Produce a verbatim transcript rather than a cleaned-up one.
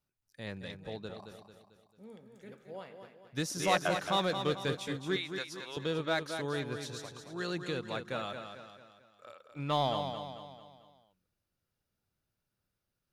and they pulled it off. Mm, good point. This is yeah, like a comic book that you read that's a little bit of backstory that's just like really good, like a uh, Nom.